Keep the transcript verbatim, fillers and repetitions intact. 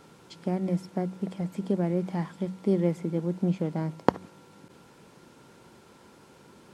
نسبت به کسی که برای تحقیق دیر رسیده بود می‌شدند.